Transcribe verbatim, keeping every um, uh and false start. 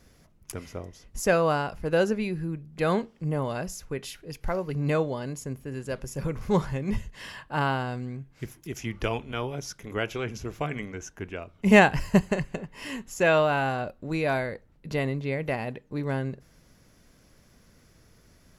themselves. So uh, for those of you who don't know us, which is probably no one since this is episode one. Um, if if you don't know us, congratulations for finding this. Good job. Yeah. So uh, we are Jen and G, our dad. We run